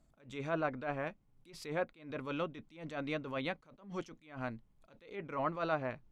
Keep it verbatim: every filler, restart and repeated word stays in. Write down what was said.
ਅਜਿਹਾ ਲੱਗਦਾ ਹੈ ਕਿ ਸਿਹਤ ਕੇਂਦਰ ਵੱਲੋਂ ਦਿੱਤੀਆਂ ਜਾਂਦੀਆਂ ਦਵਾਈਆਂ ਖਤਮ ਹੋ ਚੁੱਕੀਆਂ ਹਨ ਅਤੇ ਇਹ ਡਰਾਉਣ ਵਾਲਾ ਹੈ।